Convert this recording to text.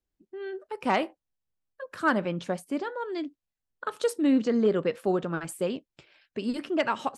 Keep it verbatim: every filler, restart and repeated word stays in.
mm, okay, I'm kind of interested. I'm on, the, I've just moved a little bit forward on my seat, but you can get that hot